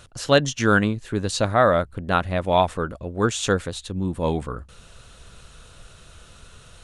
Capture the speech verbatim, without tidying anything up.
A sledge journey through the Sahara could not have offered a worse surface to move over.